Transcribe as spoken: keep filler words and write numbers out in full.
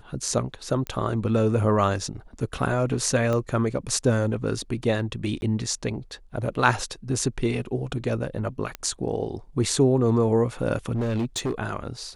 had sunk some time below the horizon. The cloud of sail coming up astern of us began to be indistinct, and at last disappeared altogether in a black squall. We saw no more of her for nearly two hours.